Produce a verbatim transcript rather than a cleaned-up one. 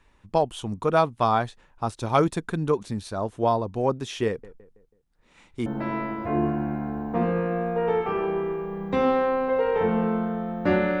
Bob some good advice as to how to conduct himself while aboard the ship. He